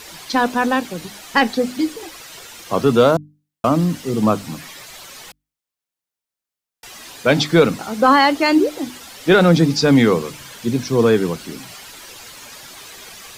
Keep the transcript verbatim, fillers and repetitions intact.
Çarparlar tabii. Herkes biz mi? Adı da An Irmak'mış. Ben çıkıyorum. Daha erken değil mi? Bir an önce gitsem iyi olur. Gidip şu olaya bir bakayım.